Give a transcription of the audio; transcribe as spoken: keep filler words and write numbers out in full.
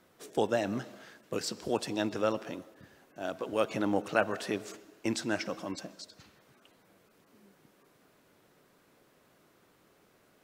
for them, both supporting and developing, uh, but work in a more collaborative international context.